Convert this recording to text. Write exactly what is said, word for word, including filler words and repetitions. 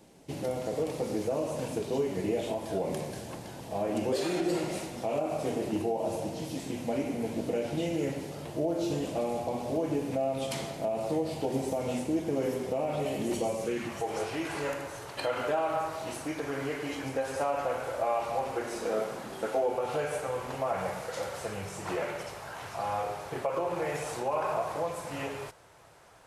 который подвязался на святой горе Афоне. Его ритм, характер его аскетических молитвенных упражнений очень а, походит на а, то, что мы с вами испытываем в храме, либо в своей духовной жизни, когда испытываем некий недостаток, а, может быть, а, такого божественного внимания к, к самим себе. А, преподобный Силуан Афонский